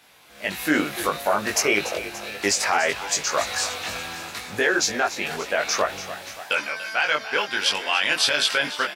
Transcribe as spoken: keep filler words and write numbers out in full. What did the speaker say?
And food from farm to table is tied to trucks. There's nothing without trucking. The Nevada Builders Alliance has been